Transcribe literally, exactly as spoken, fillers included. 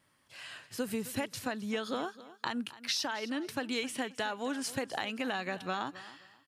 so viel Fett verliere, anscheinend verliere ich es halt da, wo das Fett eingelagert war.